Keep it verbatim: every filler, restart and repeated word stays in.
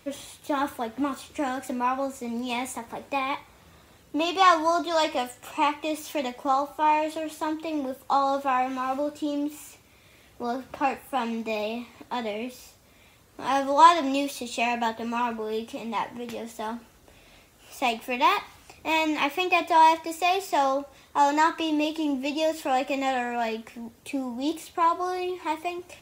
for stuff like monster trucks and marbles and yeah, stuff like that. Maybe I will do like a practice for the qualifiers or something with all of our marble teams, well, apart from the others. I have a lot of news to share about the Marble League in that video, so psyched for that. And I think that's all I have to say, so I will not be making videos for like another like two weeks probably, I think.